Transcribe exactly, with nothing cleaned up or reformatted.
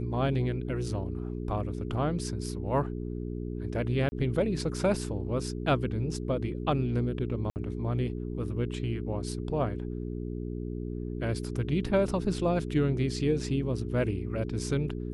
mining in Arizona. Part of the time since the war, and that he had been very successful was evidenced by the unlimited amount of money with which he was supplied. As to the details of his life during these years, he was very reticent